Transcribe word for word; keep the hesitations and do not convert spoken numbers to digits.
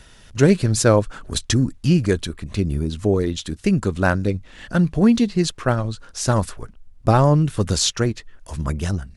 Drake himself was too eager to continue his voyage to think of landing, and pointed his prows southward, bound for the Strait of Magellan.